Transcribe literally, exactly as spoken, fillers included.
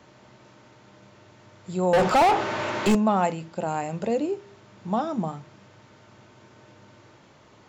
Йока і Марі Краймбрері «Мама».